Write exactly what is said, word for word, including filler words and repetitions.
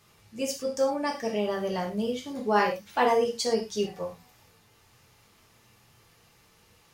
Disputó una carrera de la Nationwide para dicho equipo.